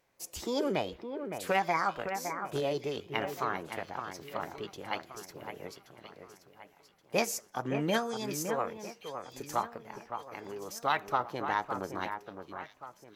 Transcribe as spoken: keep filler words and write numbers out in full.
teammate, Trev Alberts, P A D, and a fine Trev Alberts, a fine P T I guest twenty years ago. There's a million stories to talk about, and we will start talking about them with Mike.